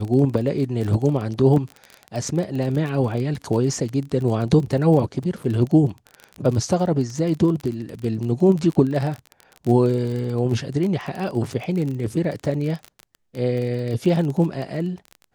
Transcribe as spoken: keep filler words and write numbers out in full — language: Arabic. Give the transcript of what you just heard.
هجوم بلاقي ان الهجوم عندهم اسماء لامعة وعيال كويسة جدا وعندهم تنوع كبير في الهجوم، فمستغرب ازاي دول بالنجوم دي كلها ومش قادرين يحققوا، في حين ان فرق تانية فيها نجوم اقل